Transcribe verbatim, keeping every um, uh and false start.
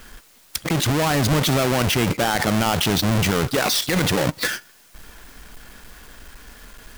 It's why, as much as I want Jake back, I'm not just knee-jerk. Yes, give it to him.